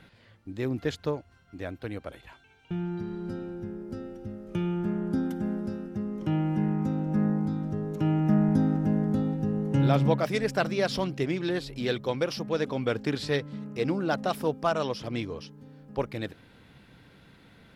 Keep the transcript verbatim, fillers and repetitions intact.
de un texto de Antonio Pereira. Las vocaciones tardías son temibles y el converso puede convertirse en un latazo para los amigos, porque